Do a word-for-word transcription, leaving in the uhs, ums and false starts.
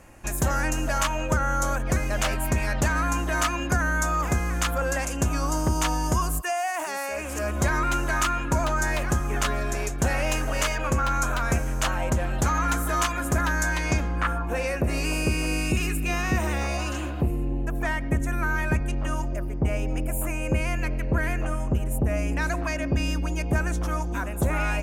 This fun down world that makes me a down, down girl for letting you stay. You're such a down, down boy. You really play with my mind. I done lost so much time playing these games. The fact that you lie like you do every day, make a scene and act brand new. Need to stay. Not a way to be when your color's true. I done tried.